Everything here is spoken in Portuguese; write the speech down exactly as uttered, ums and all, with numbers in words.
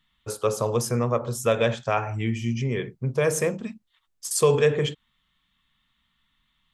situação, você não vai precisar gastar rios de dinheiro. Então, é sempre sobre a questão